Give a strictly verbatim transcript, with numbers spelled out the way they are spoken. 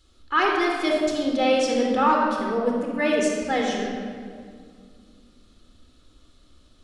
I'd live fifteen days in a dog kennel with the greatest pleasure.